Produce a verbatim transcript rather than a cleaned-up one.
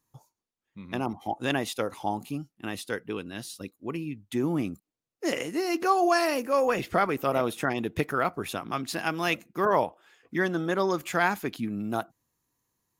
Mm-hmm. And I'm then I start honking and I start doing this. Like, what are you doing? Hey, hey, go away, go away. She probably thought I was trying to pick her up or something. I'm I'm like, girl, you're in the middle of traffic, you nut.